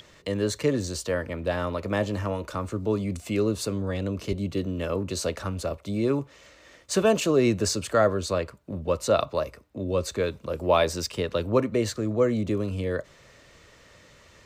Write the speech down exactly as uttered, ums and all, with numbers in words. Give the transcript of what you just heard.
And this kid is just staring him down. Like, imagine how uncomfortable you'd feel if some random kid you didn't know just, like, comes up to you. So eventually the subscriber's like, what's up? Like, what's good? Like, why is this kid? Like, what basically, what are you doing here?